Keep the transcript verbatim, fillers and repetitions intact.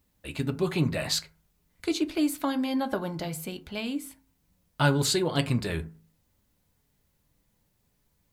At the booking desk. Could you please find me another window seat, please? I will see what I can do.